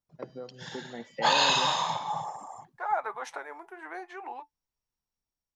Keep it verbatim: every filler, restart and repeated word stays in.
Mas alguma coisa mais séria? Cara, eu gostaria muito de ver de luta.